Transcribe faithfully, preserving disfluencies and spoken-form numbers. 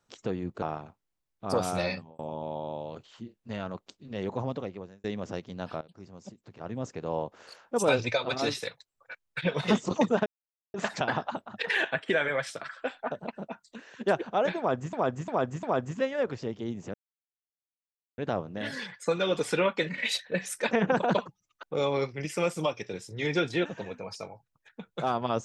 木というか、あそうですね。の、ひね、あの、きね、横浜とか行けば全然今最近なんかクリスマス時ありますけど、やっさんじかん待ぱ、あ、すちでしたよ。あ、そうなんですか。諦めました。いや、あれでも、実は、実は、実は、事前予約しちゃいけないいんですよね、多分ね。そんなことするわけないじゃないですか。もう、もうクリスマスマーケットです。入場自由かと思ってましたもん。あ、まあ、